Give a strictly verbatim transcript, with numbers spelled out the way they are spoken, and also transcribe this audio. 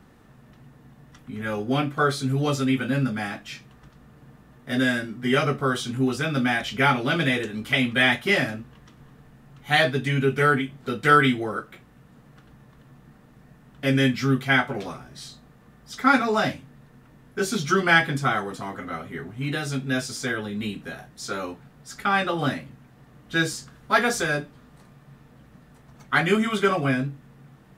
You know, one person who wasn't even in the match, and then the other person who was in the match got eliminated and came back in, had to do the dirty, the dirty work, and then Drew capitalized. It's kind of lame. This is Drew McIntyre we're talking about here. He doesn't necessarily need that. So, it's kind of lame. Just, like I said, I knew he was going to win.